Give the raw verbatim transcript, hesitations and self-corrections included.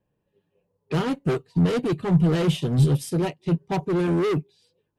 Guidebooks may be compilations of selected popular routes